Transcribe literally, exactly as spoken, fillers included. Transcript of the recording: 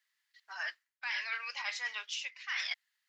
呃办一个入台证就去看一眼。